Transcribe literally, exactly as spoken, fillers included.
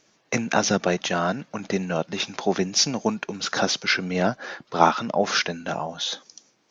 In Aserbaidschan und den nördlichen Provinzen rund ums Kaspische Meer brachen Aufstände aus.